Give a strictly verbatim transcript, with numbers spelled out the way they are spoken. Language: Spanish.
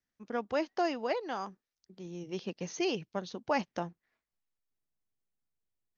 propuesto y bueno, y dije que sí, por supuesto.